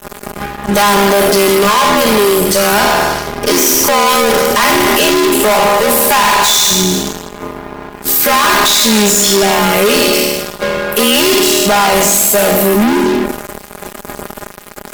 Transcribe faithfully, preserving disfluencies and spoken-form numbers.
then the denominator is called an improper fraction. Fractions like eight by seven,